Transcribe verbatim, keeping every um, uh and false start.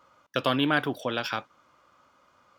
แต่ตอนนี้มาถูกคนแล้วครับ